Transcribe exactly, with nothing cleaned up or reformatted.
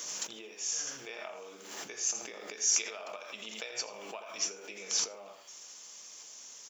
yes, mm. then I will, that's something I'll get scared lah, but it depends on what is the thing as well.